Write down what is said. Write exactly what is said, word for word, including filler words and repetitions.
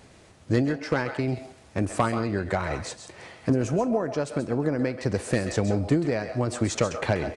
then your tracking, and finally your guides. And there's one more adjustment that we're going to make to the fence, and we'll do that once we start cutting.